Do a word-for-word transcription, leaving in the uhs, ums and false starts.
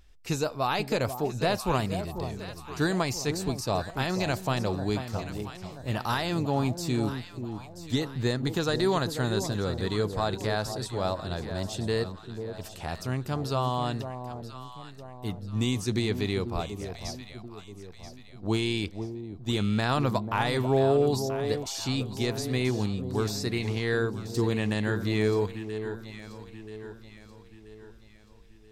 Because I could afford, that's what I need to do. During my six weeks off, I am going to find a wig company, and I am going to get them, because I do want to turn this into a video podcast as well, and I've mentioned it. If Catherine comes on, it needs to be a video podcast. We, the amount of eye rolls that she gives me when we're sitting here doing an interview,